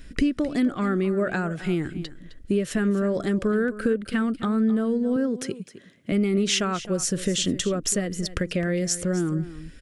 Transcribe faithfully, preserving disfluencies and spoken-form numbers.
People in army were out of hand. The ephemeral emperor could count on no loyalty, and any shock was sufficient to upset his precarious throne.